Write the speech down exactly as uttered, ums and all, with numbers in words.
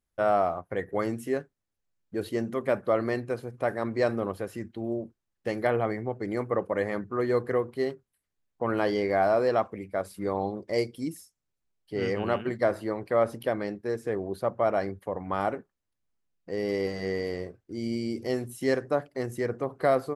frecuencia. Yo siento que actualmente eso está cambiando. No sé si tú tengas la misma opinión, pero por ejemplo, yo creo que con la llegada de la aplicación X, que es una Ujú. aplicación que básicamente se usa para informar, eh, y en ciertas, en ciertos casos